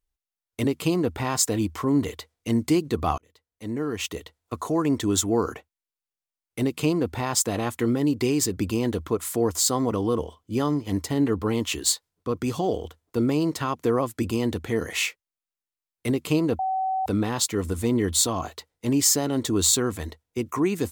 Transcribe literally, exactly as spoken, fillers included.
And it came to pass that he pruned it, and digged about it, and nourished it, according to his word. And it came to pass that after many days it began to put forth somewhat a little, young and tender branches, but behold, the main top thereof began to perish. And it came to pass, the master of the vineyard saw it, and he said unto his servant, It grieveth